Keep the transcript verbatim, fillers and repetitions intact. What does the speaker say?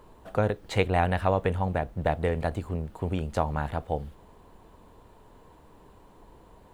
ก็เช็คแล้วนะครับว่าเป็นห้องแบบแบบเดิมตามที่คุณคุณผู้หญิงจองมาครับผม